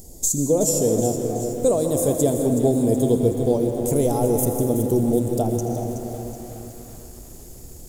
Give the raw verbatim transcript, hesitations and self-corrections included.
singola scena, però in effetti è anche un buon metodo per poi creare effettivamente un montaggio.